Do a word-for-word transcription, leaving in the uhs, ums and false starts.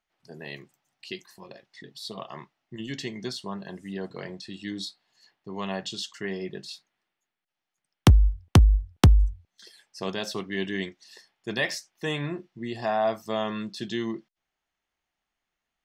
the name kick for that clip. So I'm muting this one, and we are going to use the one I just created. So that's what we are doing. The next thing we have um, to do